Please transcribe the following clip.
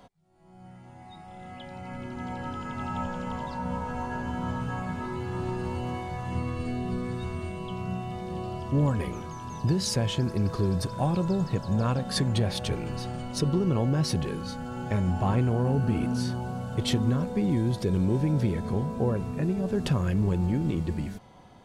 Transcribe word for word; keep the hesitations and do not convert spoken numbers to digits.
Warning. This session includes audible hypnotic suggestions, subliminal messages, and binaural beats. It should not be used in a moving vehicle or at any other time when you need to be